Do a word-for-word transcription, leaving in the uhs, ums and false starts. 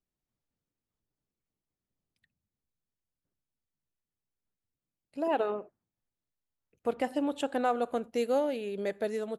Claro, porque hace mucho que no hablo contigo y me he perdido mucho.